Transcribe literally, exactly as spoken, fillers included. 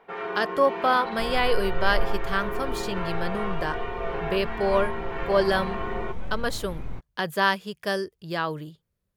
ꯑꯇꯣꯞꯄ ꯃꯌꯥꯏ ꯑꯣꯏꯕ ꯍꯤꯊꯥꯡꯐꯝꯁꯤꯡꯒꯤ ꯃꯅꯨꯡꯗ ꯕꯦꯄꯣꯔ, ꯀꯣꯜꯂꯝ ꯑꯃꯁꯨꯡ ꯑꯖꯍꯤꯀꯜ ꯌꯥꯎꯔꯤ꯫